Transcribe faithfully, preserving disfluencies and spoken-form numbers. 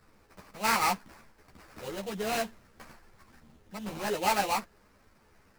ข้างล่างเหรอโหเยอะโคตรเยอะมันหมุนไงหรือว่าอะไรวะ